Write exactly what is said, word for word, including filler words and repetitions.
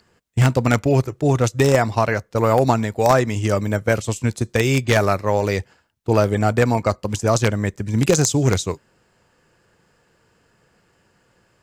ihan tommoinen puhdas D M-harjoittelu ja oman niin kuin aimin hiominen versus nyt sitten I G L-rooli tulevina demon katsomista ja asioiden miettimistä. Mikä se suhde sun?